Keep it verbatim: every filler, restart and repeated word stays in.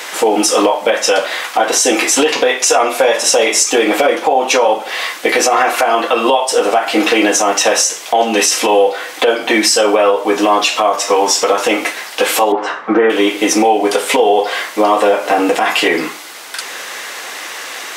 performs a lot better. I just think it's a little bit unfair to say it's doing a very poor job, because I have found a lot of the vacuum cleaners I test on this floor don't do so well with large particles, but I think the fault really is more with the floor rather than the vacuum.